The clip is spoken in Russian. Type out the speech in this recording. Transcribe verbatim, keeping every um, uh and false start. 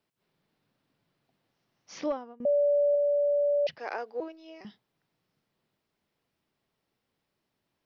Слава агония.